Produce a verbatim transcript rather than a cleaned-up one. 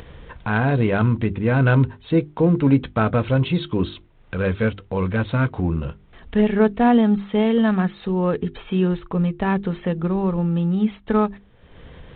Aeriam Petrianam se contulit Papa Franciscus, refert Olga Sacun. Per rotalem sellam a suo ipsius comitatus egrorum ministro